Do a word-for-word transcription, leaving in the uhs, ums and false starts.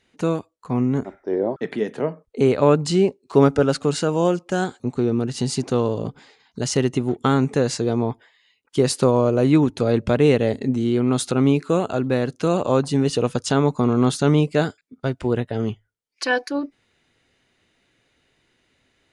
con Matteo e Pietro, e oggi, come per la scorsa volta in cui abbiamo recensito la serie tivù Hunters, abbiamo chiesto l'aiuto e il parere di un nostro amico, Alberto. Oggi invece lo facciamo con una nostra amica. Vai pure, Cami. Ciao a tutti.